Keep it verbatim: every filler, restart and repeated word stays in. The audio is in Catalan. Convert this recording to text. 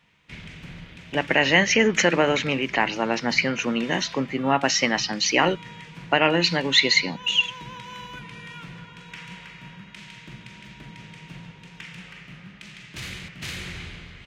La presència d'observadors militars de les Nacions Unides continuava sent essencial per a les negociacions.